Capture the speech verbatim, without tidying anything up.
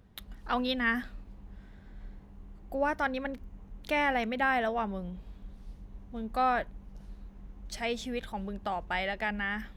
เอางี้นะกูว่าตอนนี้มันแก้อะไรไม่ได้แล้วว่ะมึงมึงก็ใช้ชีวิตของมึงต่อไปแล้วกันนะ